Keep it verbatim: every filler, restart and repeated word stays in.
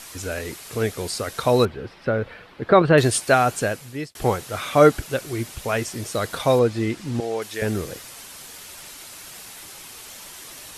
is a clinical psychologist. So the conversation starts at this point, the hope that we place in psychology more generally.